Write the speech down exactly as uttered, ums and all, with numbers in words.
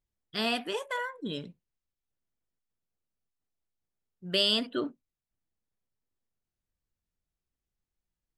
É verdade. Bento,